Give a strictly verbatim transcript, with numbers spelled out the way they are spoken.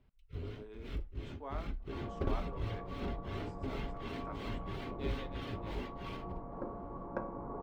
Yy, szła, szła trochę. Nie, nie, nie, nie, nie.